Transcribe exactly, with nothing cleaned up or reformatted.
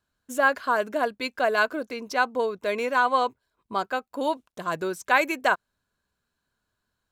काळजाक हात घालपी कलाकृतींच्या भोंवतणी रावप म्हाका खूब धादोसकाय दिता.